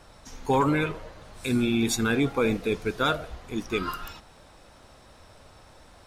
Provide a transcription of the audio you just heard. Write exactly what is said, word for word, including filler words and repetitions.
Cornell en el escenario para interpretar el tema.